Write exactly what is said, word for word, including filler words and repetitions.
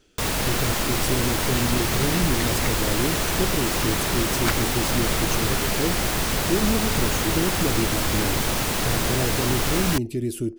Итак, специально в плане Украины рассказали, что происходит с полицией после смерти человека, и он может рассчитывать на выплаты. Как граждан Украины интересует